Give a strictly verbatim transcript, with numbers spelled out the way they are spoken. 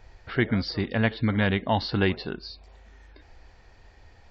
frequency electromagnetic oscillators.